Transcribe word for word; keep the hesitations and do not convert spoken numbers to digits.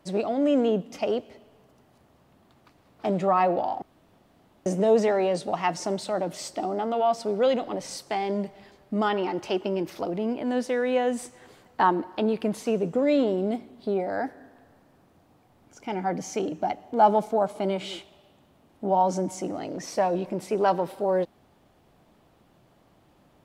We only need tape and drywall. Those areas will have some sort of stone on the wall, so we really don't want to spend money on taping and floating in those areas. Um, and you can see the green here. It's kind of hard to see, but level four finish walls and ceilings. So you can see level four